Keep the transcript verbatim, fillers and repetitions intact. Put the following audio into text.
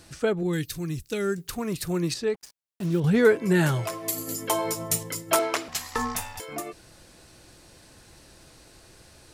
February twenty-third, twenty twenty-six, and you'll hear it now.